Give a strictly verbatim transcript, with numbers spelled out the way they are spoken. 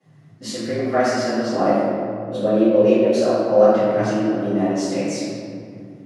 The supreme crisis in his life was when he believed himself elected President of the United States.